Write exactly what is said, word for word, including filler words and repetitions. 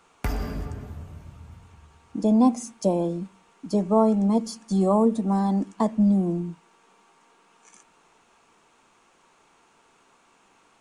The next day, the boy met the old man at noon.